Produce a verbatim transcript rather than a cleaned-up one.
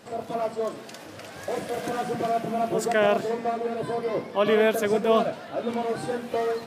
Oscar, Oliver, segundo.